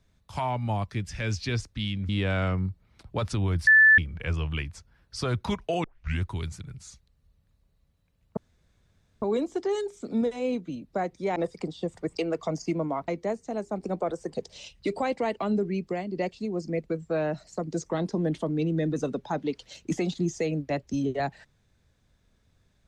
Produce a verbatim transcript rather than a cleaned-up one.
car market has just been the, um, what's the word, as of late. So it could all be a coincidence. Coincidence? Maybe. But yeah, significant shift within the consumer market. It does tell us something about a circuit. You're quite right on the rebrand. It actually was met with uh, some disgruntlement from many members of the public, essentially saying that the uh,